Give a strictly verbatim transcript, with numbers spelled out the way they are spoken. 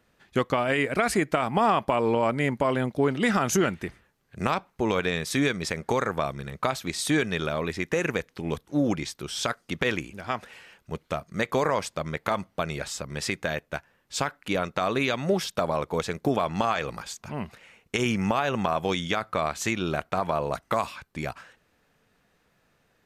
joka ei rasita maapalloa niin paljon kuin lihan syönti. Nappuloiden syömisen korvaaminen kasvissyönnillä olisi tervetullut uudistus sakkipeliin. Jaha. Mutta me korostamme kampanjassamme sitä, että sakki antaa liian mustavalkoisen kuvan maailmasta. Hmm. Ei maailmaa voi jakaa sillä tavalla kahtia.